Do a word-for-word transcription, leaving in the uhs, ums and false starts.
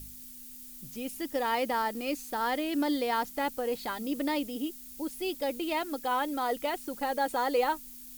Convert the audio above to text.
जिस कराएदार ने सारे म्हल्ले आस्तै परेशानी बनाई दी ही, उस्सी कड्ढियै मकान मालकै सुखै दा साह् लेआ।